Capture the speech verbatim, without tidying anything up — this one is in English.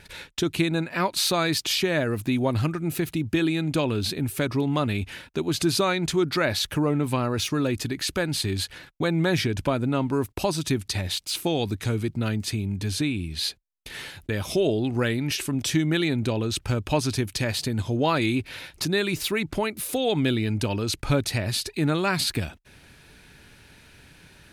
took in an outsized share of the one hundred fifty billion dollars in federal money that was designed to address coronavirus-related expenses when measured by the number of positive tests for the COVID nineteen disease. Their haul ranged from two million dollars per positive test in Hawaii to nearly three point four million dollars per test in Alaska.